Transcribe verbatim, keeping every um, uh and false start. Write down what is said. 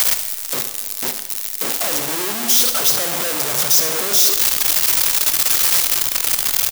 Els volums estan plens de facetes